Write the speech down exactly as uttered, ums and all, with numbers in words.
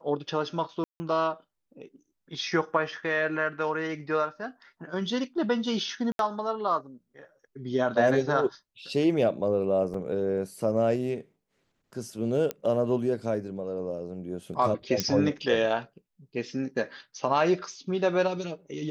orada çalışmak zorunda, e, iş yok başka yerlerde, oraya gidiyorlar falan. Yani öncelikle bence iş günü bir almaları lazım bir yerde. Yani Mesela bu şey mi yapmaları lazım? Ee, sanayi kısmını Anadolu'ya kaydırmaları lazım diyorsun. abi Katman kesinlikle fabrikaları. ya. Kesinlikle. Sanayi kısmıyla beraber